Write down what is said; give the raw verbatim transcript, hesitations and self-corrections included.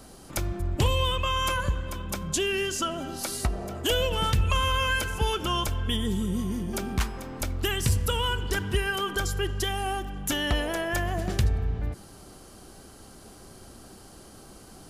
Who am I? Jesus, you are mindful of me. The stone the builders rejected